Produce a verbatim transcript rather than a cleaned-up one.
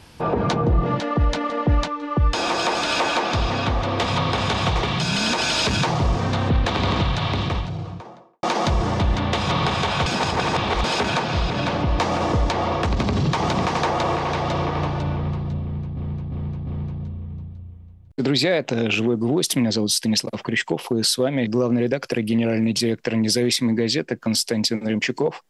Друзья, это «Живой гвоздь». Меня зовут Станислав Крючков, и с вами главный редактор и генеральный директор независимой газеты Константин Римчаков.